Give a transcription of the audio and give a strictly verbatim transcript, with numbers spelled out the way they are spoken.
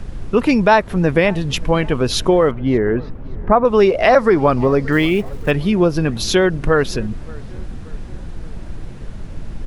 Looking back from the vantage point of a score of years, probably everyone will agree that he was an absurd person.